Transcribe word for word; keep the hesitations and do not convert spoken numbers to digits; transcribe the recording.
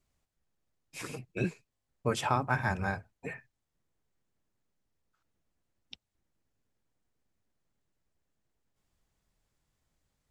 โอชอบอาหารมาก